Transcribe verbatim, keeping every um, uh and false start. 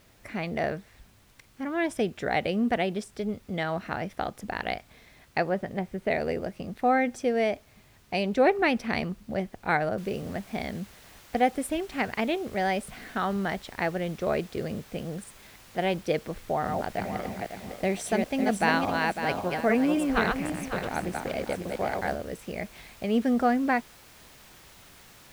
kind of, I don't want to say dreading, but I just didn't know how I felt about it. I wasn't necessarily looking forward to it. I enjoyed my time with Arlo, being with him, but at the same time, I didn't realize how much I would enjoy doing things that I did before motherhood. There's something There's about, something about like recording these podcasts, which obviously I did before Arlo was here, and even going back